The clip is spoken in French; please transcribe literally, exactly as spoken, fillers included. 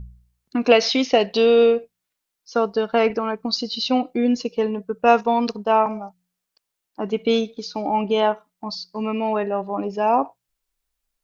Donc la Suisse a deux sortes de règles dans la Constitution. Une, c'est qu'elle ne peut pas vendre d'armes à des pays qui sont en guerre en ce- au moment où elle leur vend les armes.